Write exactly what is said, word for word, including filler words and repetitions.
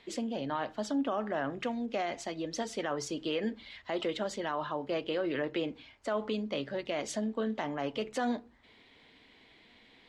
星期內發生咗兩宗嘅實驗室洩漏事件，喺最初洩漏後嘅幾個月裏邊，周邊地區嘅新冠病例激增。